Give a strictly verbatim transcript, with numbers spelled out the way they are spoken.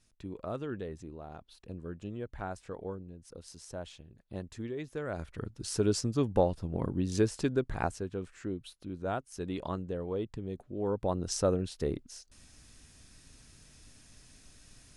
Two other days elapsed, and Virginia passed her ordinance of secession, and two days thereafter the citizens of Baltimore resisted the passage of troops through that city on their way to make war upon the southern states.